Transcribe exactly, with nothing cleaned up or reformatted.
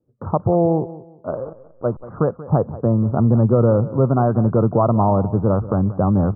couple uh, like trip type things. I'm gonna go to Liv and I are gonna go to Guatemala to visit our friends down there